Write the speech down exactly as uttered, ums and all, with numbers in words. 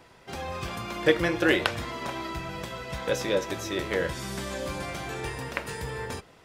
Pikmin three. Guess you guys could see it here.